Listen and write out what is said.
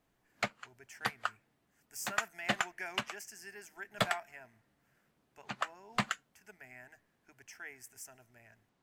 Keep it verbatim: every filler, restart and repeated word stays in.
will betray me. The Son of Man will go just as it is written about him. But woe to the man who betrays the Son of Man.